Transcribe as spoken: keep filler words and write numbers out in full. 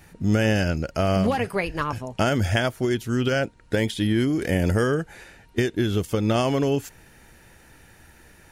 Man. Um, what a great novel. I'm halfway through that, thanks to you and her. It is a phenomenal